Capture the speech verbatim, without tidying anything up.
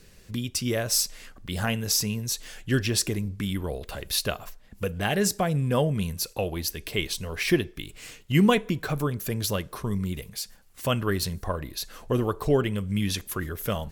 B T S, behind the scenes, you're just getting B-roll type stuff. But that is by no means always the case, nor should it be. You might be covering things like crew meetings, fundraising parties, or the recording of music for your film.